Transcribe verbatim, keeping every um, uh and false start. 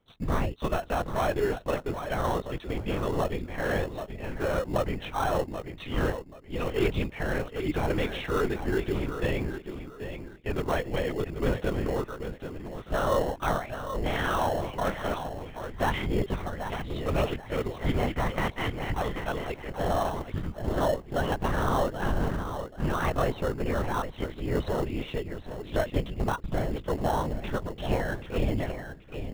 Right. So that that's why there's like this balance between being a loving parent and a loving child, loving to your, you know, aging parents. But you got to make sure that you're doing things in the right way with wisdom and order, wisdom and order. So, all right, now, our that is a hard question. But that's a good one. I, I like it. So, so what about, uh, you know, I've always heard when you're about sixty years old, you should start thinking about plans for long-term care in